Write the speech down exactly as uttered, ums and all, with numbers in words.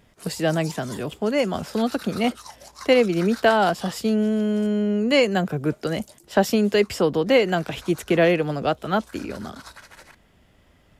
吉田凪さんの情報で、まあその時にね、テレビで見た写真でなんかグッとね、写真とエピソードでなんか引きつけられるものがあったなっていうような